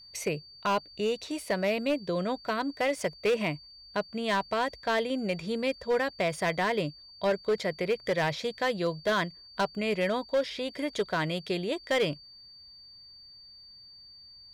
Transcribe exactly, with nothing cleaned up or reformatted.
से आप एक ही समय में दोनों काम कर सकते हैं। अपनी आपातकालीन निधि में थोड़ा पैसा डालें और कुछ अतिरिक्त राशि का योगदान अपने ऋणों को शीघ्र चुकाने के लिए करें।